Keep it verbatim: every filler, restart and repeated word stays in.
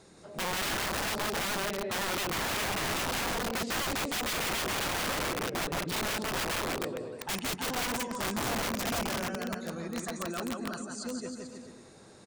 Aquí regresa con la última sesión de